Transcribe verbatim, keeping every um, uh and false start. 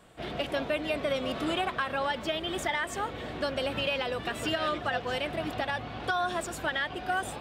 Estén pendientes de mi Twitter, arroba Janie Lizarazo, donde les diré la locación para poder entrevistar a todos esos fanáticos.